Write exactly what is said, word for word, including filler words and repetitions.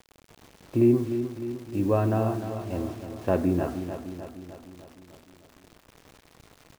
Clint, Ivana, and Sabina.